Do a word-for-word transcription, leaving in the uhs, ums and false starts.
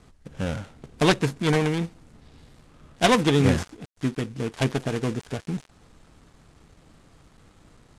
Yeah. I like this, you know what I mean? I love getting yeah. these stupid, like, hypothetical discussions.